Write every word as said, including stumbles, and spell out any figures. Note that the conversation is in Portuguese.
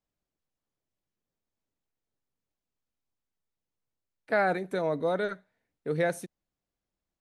Cara, então, agora eu reassisti.